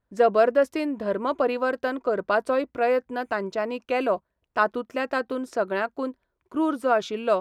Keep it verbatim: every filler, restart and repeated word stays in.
जबरदस्तीन धर्मपरिवर्तन करपाचोय प्रयत्न तांच्यानी केलो तातूंतल्या तातून सगळ्यांकून क्रूर जो आशिल्लो